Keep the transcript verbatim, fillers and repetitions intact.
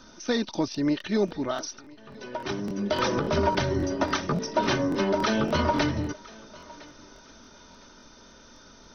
سید قاسمی قیامپور است.